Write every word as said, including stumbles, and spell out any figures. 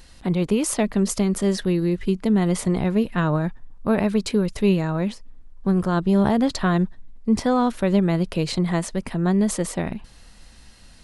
Under these circumstances, we repeat the medicine every hour, or every two or three hours, one globule at a time, until all further medication has become unnecessary.